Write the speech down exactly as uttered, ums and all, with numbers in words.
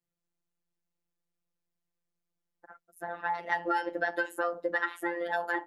بصراحة الأجواء بتبقى تحفة وبتبقى أحسن الأوقات